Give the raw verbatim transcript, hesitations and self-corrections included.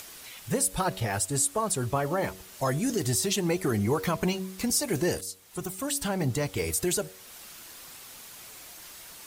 This podcast is sponsored by Ramp. Are you the decision maker in your company? Consider this. For the first time in decades, there's a